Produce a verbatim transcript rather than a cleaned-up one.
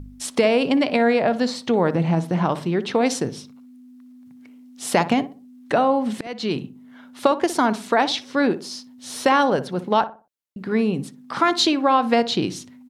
Stay in the area of the store that has the healthier choices. Second, go veggie. Focus on fresh fruits, salads with lots of greens, crunchy raw veggies,